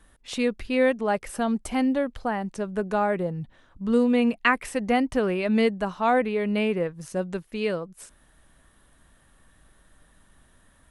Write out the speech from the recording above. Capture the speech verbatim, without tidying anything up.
She appeared like some tender plant of the garden, blooming accidentally amid the hardier natives of the fields.